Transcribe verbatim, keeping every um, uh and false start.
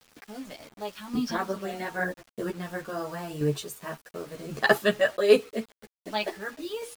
COVID? Like, how many times? Probably never. It would never go away. You would just have COVID indefinitely. Like herpes?